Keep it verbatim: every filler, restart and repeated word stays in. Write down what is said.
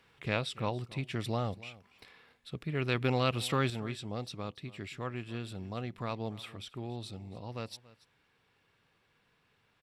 podcast called The Teacher's Lounge. So, Peter, there have been a lot of stories in recent months about teacher shortages and money problems for schools and all that.